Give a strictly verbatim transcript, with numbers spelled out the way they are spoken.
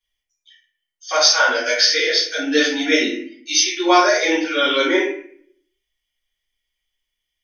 Façana d'accés en desnivell i situada entre l'element.